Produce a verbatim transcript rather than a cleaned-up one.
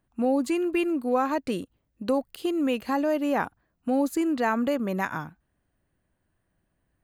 ᱢᱚᱣᱡᱤᱢᱵᱤᱱ ᱜᱩᱣᱟᱦᱟᱴᱤ ᱫᱚᱠᱠᱷᱤᱱ ᱢᱮᱜᱷᱟᱞᱚᱭ ᱨᱮᱭᱟᱜ ᱢᱚᱣᱥᱤᱱᱨᱟᱢ ᱨᱮ ᱢᱮᱱᱟᱜᱼᱟ ᱾